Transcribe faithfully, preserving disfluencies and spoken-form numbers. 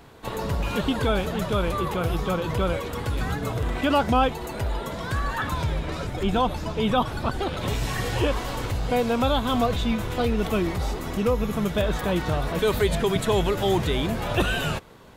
He's got it, he's got it, he's got it, he's got it, he's got it. Good luck, Mike. He's off, he's off. Ben, no matter how much you play with the boots, you're not going to become a better skater. Feel free to call me Torval or Dean.